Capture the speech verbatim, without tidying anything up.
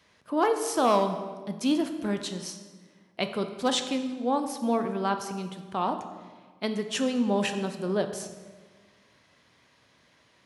Quite so, a deed of purchase, echoed Plushkin, once more relapsing into thought and the chewing motion of the lips.